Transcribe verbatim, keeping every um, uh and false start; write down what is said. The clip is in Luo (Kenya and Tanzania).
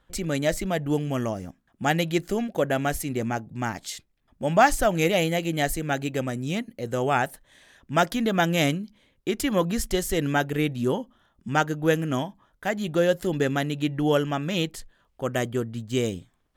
timo nyasi maduong' moloyo, manigi thum koda masinde mag mach. Mombasa ong'ere ahinya gi nyasi mag higa manyien e dho wath, ma kinde mang'eny itimo gi stesen mag redio mag gweng'no ka ji goyo thumbe manigi duol mamit koda jo D J.